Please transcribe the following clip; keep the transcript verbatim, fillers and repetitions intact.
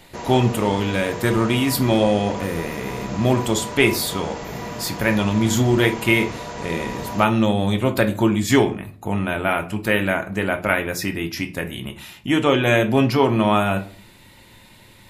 Contro il terrorismo eh, molto spesso eh, si prendono misure che eh, vanno in rotta di collisione con la tutela della privacy dei cittadini. Io do il buongiorno a